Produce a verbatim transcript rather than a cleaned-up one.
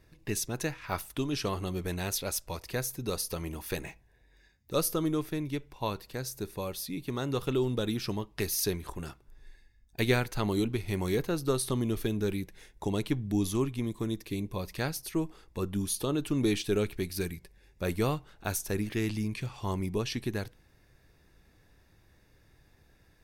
قسمت هفتم شاهنامه به نثر از پادکست داستامینوفنه. داستامینوفن یه پادکست فارسیه که من داخل اون برای شما قصه میخونم. اگر تمایل به حمایت از داستامینوفن دارید، کمک بزرگی میکنید که این پادکست رو با دوستانتون به اشتراک بگذارید و یا از طریق لینک حامی باشه که در